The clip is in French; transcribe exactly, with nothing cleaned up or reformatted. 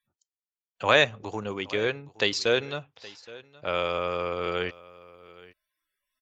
Ouais, Groenewegen, Tyson. Euh...